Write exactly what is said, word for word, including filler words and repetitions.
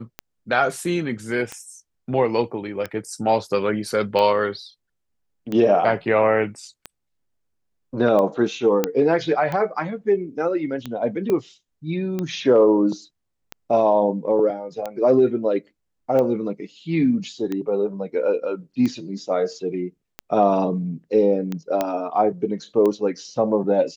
that scene exists more locally. Like it's small stuff, like you said, bars, Yeah. backyards. No, for sure. And actually, I have I have been now that you mentioned it, I've been to a few shows um around town 'cause I live in like I don't live in like a huge city, but I live in like a, a decently sized city. Um, and uh, I've been exposed to like some of that